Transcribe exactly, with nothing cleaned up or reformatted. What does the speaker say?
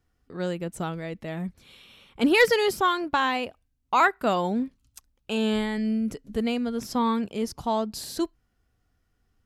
Really good song right there. And here's a new song by Arco, and the name of the song is called Super.